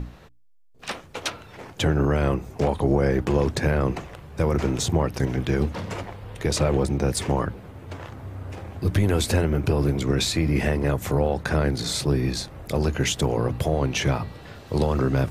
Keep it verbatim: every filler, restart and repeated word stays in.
Turn around, walk away, blow town. That would have been the smart thing to do. Guess I wasn't that smart. Lupino's tenement buildings were a seedy hangout for all kinds of sleaze. A liquor store, a pawn shop, a laundromat